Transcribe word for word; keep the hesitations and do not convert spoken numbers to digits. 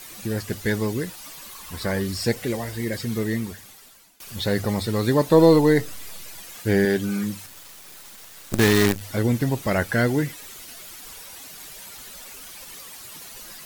lleva este pedo, güey. O sea, y sé que lo van a seguir haciendo bien, güey. O sea, y como se los digo a todos, güey, eh, de algún tiempo para acá, güey,